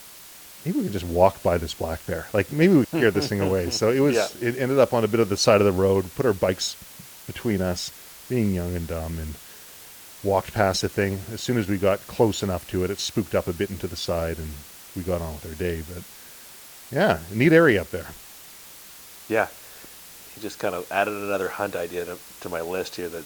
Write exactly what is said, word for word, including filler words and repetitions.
maybe we could just walk by this black bear. Like, maybe we could scare this thing away. So it was. Yeah. It ended up on a bit of the side of the road, put our bikes between us, being young and dumb, and walked past the thing. As soon as we got close enough to it, it spooked up a bit into the side, and we got on with our day. But, yeah, a neat area up there. Yeah. He just kind of added another hunt idea to, to my list here that